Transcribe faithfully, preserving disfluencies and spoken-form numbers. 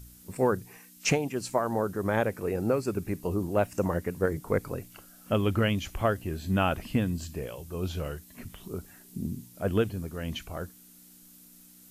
forward changes far more dramatically, and those are the people who left the market very quickly. Uh, LaGrange Park is not Hinsdale. Those are compl- I lived in LaGrange Park.